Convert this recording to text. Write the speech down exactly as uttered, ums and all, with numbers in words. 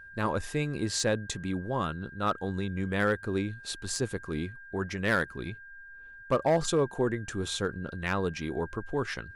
Now, a thing is said to be one not only numerically, specifically, or generically, but also according to a certain analogy or proportion.